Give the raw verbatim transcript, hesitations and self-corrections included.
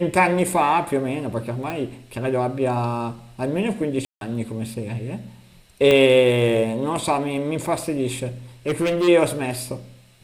vent'anni fa più o meno, perché ormai credo abbia almeno quindici anni come serie, e non lo so, mi, mi infastidisce e quindi ho smesso.